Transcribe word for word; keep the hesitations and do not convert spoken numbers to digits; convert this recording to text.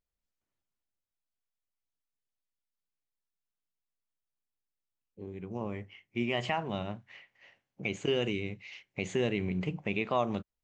Ừ đúng rồi, Giga Chat mà. Ngày xưa thì ngày xưa thì mình thích mấy cái con mà